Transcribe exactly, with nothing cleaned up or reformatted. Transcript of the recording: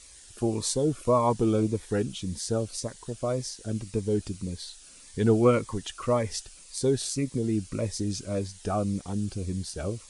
fall so far below the French in self-sacrifice and devotedness, in a work which Christ so signally blesses as done unto himself?